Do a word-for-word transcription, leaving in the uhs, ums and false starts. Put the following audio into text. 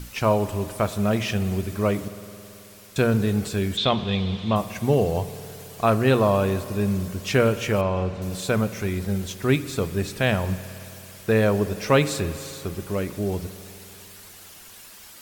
childhood fascination with the great turned into something much more, I realised that in the churchyards and the cemeteries and the streets of this town, there were the traces of the Great War.